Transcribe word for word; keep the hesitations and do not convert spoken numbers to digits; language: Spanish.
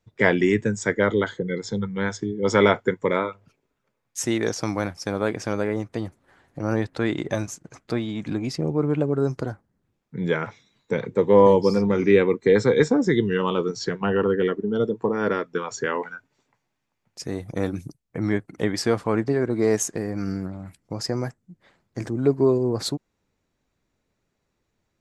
caleta en sacar las generaciones nuevas, sí, o sea, las temporadas. Sí, pero son buenas, se nota que, se nota que hay empeño. Hermano, yo estoy, ans- estoy loquísimo por ver la cuarta temporada. Ya, te- tocó Es- ponerme al día porque esa, esa sí que me llama la atención. Me acuerdo que la primera temporada era demasiado buena. Sí, el, el- mi episodio favorito yo creo que es, em, ¿cómo se llama? El de un loco azul.